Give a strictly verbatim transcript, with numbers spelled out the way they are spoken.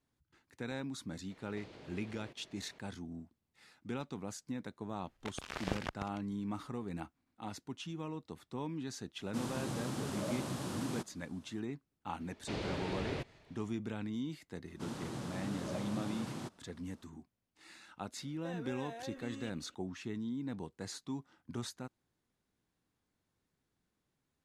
kterému jsme říkali Liga čtyřkařů. Byla to vlastně taková postpubertální machrovina a spočívalo to v tom, že se členové této ligy vůbec neučili a nepřipravovali do vybraných, tedy do těch méně zajímavých předmětů. A cílem bylo při každém zkoušení nebo testu dostat